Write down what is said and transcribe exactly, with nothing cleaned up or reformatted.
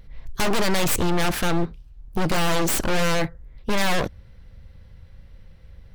I'll get a nice email from you guys, or, you know,